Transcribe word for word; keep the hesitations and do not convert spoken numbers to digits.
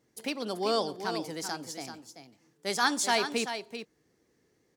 There's people in the world coming to this understanding. There's unsaved people